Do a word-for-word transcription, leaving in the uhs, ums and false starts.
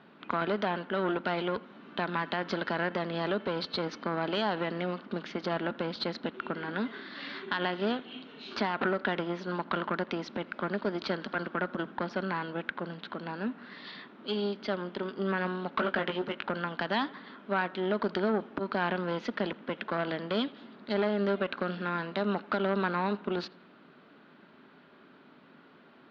చేసుకోవాలి. దాంట్లో ఉల్లిపాయలు, టమాటా, జీలకర్ర, ధనియాలు పేస్ట్ చేసుకోవాలి. అవన్నీ మిక్సీ జార్లో పేస్ట్ చేసి పెట్టుకున్నాను. అలాగే చేపలు కడిగేసిన ముక్కలు కూడా తీసి పెట్టుకొని కొద్దిగా చింతపండు కూడా పులుపు కోసం నానబెట్టుకొని ఉంచుకున్నాను. ఈ సముద్రం మనం ముక్కలు కడిగి పెట్టుకున్నాం కదా, వాటిల్లో కొద్దిగా ఉప్పు కారం వేసి కలిపి పెట్టుకోవాలండి. ఇలా ఎందుకు పెట్టుకుంటున్నాం అంటే ముక్కలు మనం పులుసు